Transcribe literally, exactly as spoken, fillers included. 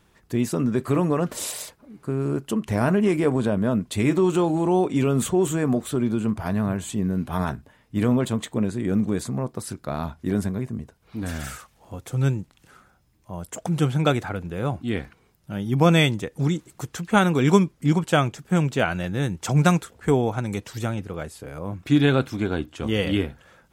돼 있었는데 그런 거는 그 좀 대안을 얘기해 보자면 제도적으로 이런 소수의 목소리도 좀 반영할 수 있는 방안 이런 걸 정치권에서 연구했으면 어떻을까 이런 생각이 듭니다. 네, 어, 저는 어, 조금 좀 생각이 다른데요. 예. 어, 이번에 이제 우리 그 투표하는 거 일곱 일곱 장 투표용지 안에는 정당 투표하는 게 두 장이 들어가 있어요. 비례가 두 개가 있죠. 예. 예.